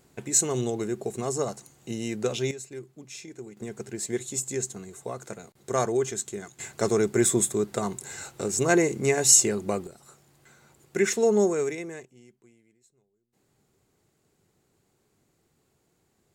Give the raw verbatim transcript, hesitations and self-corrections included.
написано много веков назад. И даже если учитывать некоторые сверхъестественные факторы, пророческие, которые присутствуют там, знали не о всех богах. Пришло новое время, и